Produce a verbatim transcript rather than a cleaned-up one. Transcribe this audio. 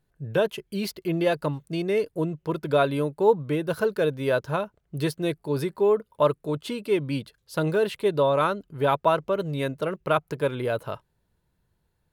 Dutch east India company ने उन पुर्तगालियों को बेदखल कर दिया था जिसने कोझिकोड और कोच्चि के बीच संघर्ष के दौरान व्यापार पर नियंत्रण प्राप्त कर लिया था।